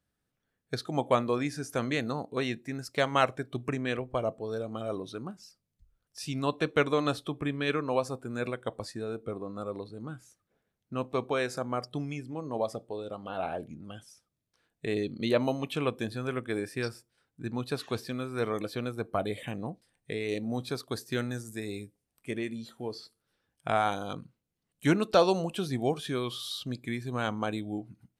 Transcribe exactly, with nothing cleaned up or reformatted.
Es como cuando dices también, ¿no? Oye, tienes que amarte tú primero para poder amar a los demás. Si no te perdonas tú primero, no vas a tener la capacidad de perdonar a los demás. No te puedes amar tú mismo, no vas a poder amar a alguien más. Eh, me llamó mucho la atención de lo que decías, de muchas cuestiones de relaciones de pareja, ¿no? Eh, muchas cuestiones de querer hijos. Uh, yo he notado muchos divorcios, mi queridísima Maribu.